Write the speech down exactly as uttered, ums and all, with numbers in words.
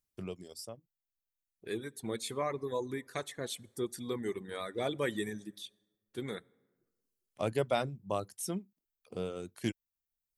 hatırlamıyorsam. Evet, maçı vardı vallahi, kaç kaç bitti hatırlamıyorum ya. Galiba yenildik. Değil mi? Aga ben baktım. e,